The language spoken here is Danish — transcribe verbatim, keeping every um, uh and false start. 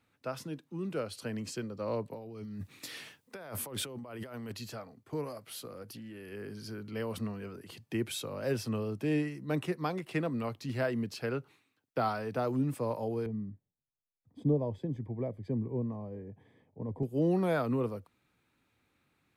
Der er sådan et udendørstræningscenter deroppe, og øhm, der er folk så åbenbart i gang med, at de tager nogle pull-ups, og de øh, laver sådan nogle, jeg ved ikke, dips og alt sådan noget. Det, man, mange kender dem nok, de her i metal, der, der er udenfor, og øhm, sådan noget var jo sindssygt populært, for eksempel under, øh, under corona, og nu har der været